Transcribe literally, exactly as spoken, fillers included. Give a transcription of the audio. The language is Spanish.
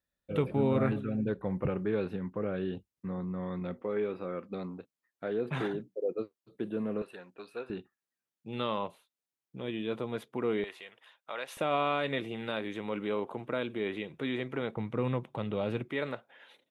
Pero Tú si no hay por... dónde comprar Vivacien por ahí. No, no, no he podido saber dónde. Hay speed, pero esos speed yo no lo siento. Usted sí. No, no, yo ya tomo es puro Vive cien. Ahora estaba en el gimnasio y se me olvidó comprar el Vive cien. Pues yo siempre me compro uno cuando voy a hacer pierna.